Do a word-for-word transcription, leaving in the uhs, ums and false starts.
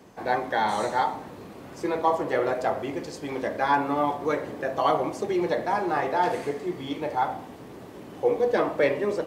ดังกล่าวนะครับซึ่งนักกอล์ฟส่วนใหญ่เวลาจับวีก็จะสวิงมาจากด้านนอกด้วยแต่ต่อให้ผมสวิงมาจากด้านในได้จากเวทที่วีนะครับผมก็จำเป็นที่ต้อง